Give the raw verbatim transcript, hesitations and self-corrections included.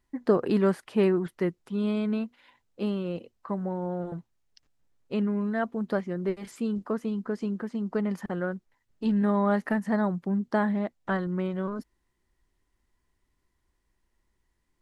Exacto, y los que usted tiene eh, como en una puntuación de cinco cinco cinco cinco en el salón y no alcanzan a un puntaje al menos